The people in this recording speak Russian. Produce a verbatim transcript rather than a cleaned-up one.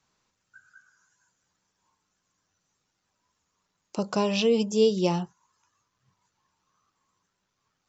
покажи где я